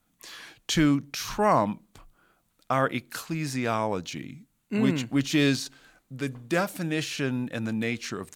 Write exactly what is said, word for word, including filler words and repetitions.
to trump our ecclesiology, mm. which which is the definition and the nature of